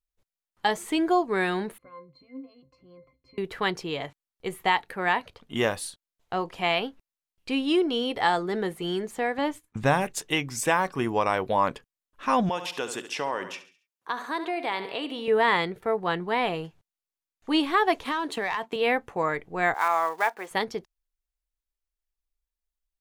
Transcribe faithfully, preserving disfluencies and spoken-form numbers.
A single room from June eighteenth to twentieth. Is that correct? Yes. Okay. Do you need a limousine service? That's exactly what I want. How much does it charge? one hundred eighty yuan for one way. We have a counter at the airport where our representative